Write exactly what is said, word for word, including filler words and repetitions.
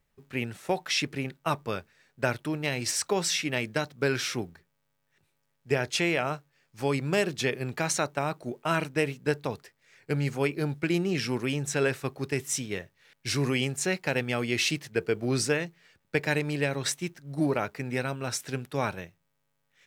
prin foc și prin apă, dar tu ne-ai scos și ne-ai dat belșug. De aceea voi merge în casa ta cu arderi de tot, îmi voi împlini juruințele făcute ție, juruințe care mi-au ieșit de pe buze, pe care mi le-a rostit gura când eram la strâmtoare.